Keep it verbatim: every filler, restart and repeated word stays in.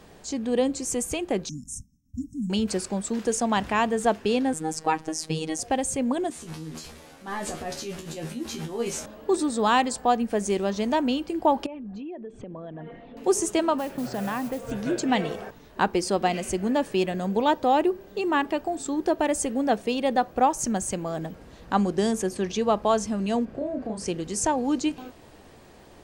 durante sessenta dias. Atualmente, as consultas são marcadas apenas nas quartas-feiras para a semana seguinte. Mas, a partir do dia vinte e dois, os usuários podem fazer o agendamento em qualquer dia da semana. O sistema vai funcionar da seguinte maneira. A pessoa vai na segunda-feira no ambulatório e marca a consulta para segunda-feira da próxima semana. A mudança surgiu após reunião com o Conselho de Saúde